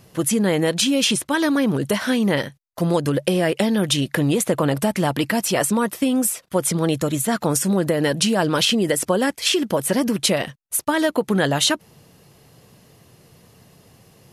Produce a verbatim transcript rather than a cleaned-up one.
puțină energie și spală mai multe haine. Cu modul A I Energy, când este conectat la aplicația SmartThings, poți monitoriza consumul de energie al mașinii de spălat și îl poți reduce. Spală cu până la șapte